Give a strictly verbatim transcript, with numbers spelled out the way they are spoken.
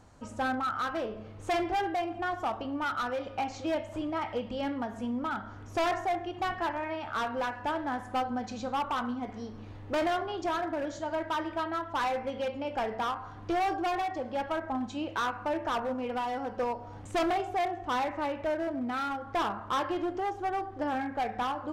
વિસ્તારમાં આવેલ સેન્ટ્રલ બેંકના શોપિંગમાં આવેલ એચડીએફસીના એટીએમ મશીનમાં શોર્ટ સર્કિટના કારણે આગ લાગતા નાસભાગ મચી જવા પામી હતી। બનાવની જાણ ભરૂચ નગરપાલિકાના ફાયર બ્રિગેડને કરતા તેઓ દ્વારા જગ્યા પર પહોંચી આગ પર કાબુ મેળવાયો હતો। સમયસર ફાયર ફાઇટરો ના આવતા આગે રુદ્ર સ્વરૂપ ધારણ કરતા